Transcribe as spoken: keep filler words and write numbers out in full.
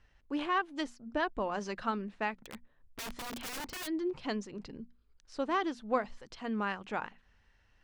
We have this Beppo as a common factor, both in Carrington and in Kensington, so that is worth a ten-mile drive.